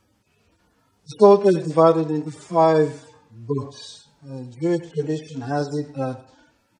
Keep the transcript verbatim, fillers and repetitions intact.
The Psalter is divided into five books. Uh, Jewish tradition has it that